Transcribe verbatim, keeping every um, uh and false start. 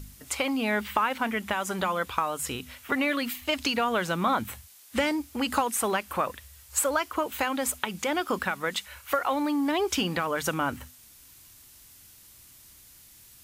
A ten-year, five hundred thousand dollars policy for nearly fifty dollars a month. Then we called SelectQuote. SelectQuote found us identical coverage for only nineteen dollars a month.